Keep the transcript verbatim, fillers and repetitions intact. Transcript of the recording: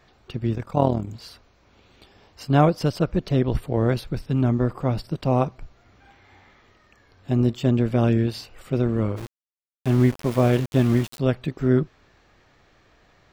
to be the columns. So now it sets up a table for us with the number across the top and the gender values for the rows. And we provide, again, we select a group